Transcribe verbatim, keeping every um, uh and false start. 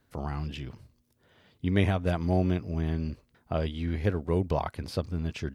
around you. You may have that moment when uh, you hit a roadblock in something that you're